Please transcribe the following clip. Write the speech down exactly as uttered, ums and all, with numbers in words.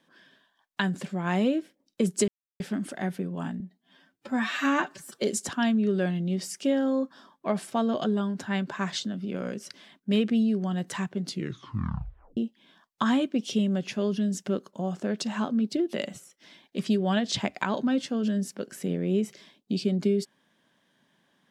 and thrive is different for everyone. Perhaps it's time you learn a new skill or follow a long-time passion of yours. Maybe you want to tap into your creativity. I became a children's book author to help me do this. If you want to check out my children's book series, you can do so.